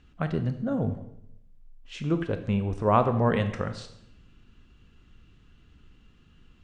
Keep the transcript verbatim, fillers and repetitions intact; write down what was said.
I didn't know. She looked at me with rather more interest.